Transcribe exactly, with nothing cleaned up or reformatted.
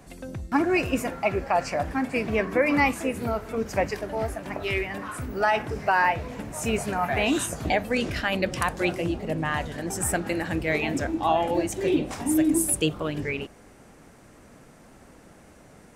Hungary is an agricultural country. We have very nice seasonal fruits, vegetables, and Hungarians like to buy seasonal Fresh. things. Every kind of paprika you could imagine, and this is something the Hungarians are always cooking. It's like a staple ingredient.